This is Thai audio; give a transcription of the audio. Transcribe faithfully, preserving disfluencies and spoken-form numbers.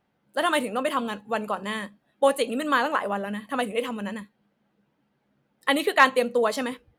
แล้วทำไมถึงต้องไปทำงานวันก่อนหน้าโปรเจกต์นี้มันมาตั้งหลายวันแล้วนะทำไมถึงได้ทำวันนั้นอ่ะอันนี้คือการเตรียมตัวใช่ไหม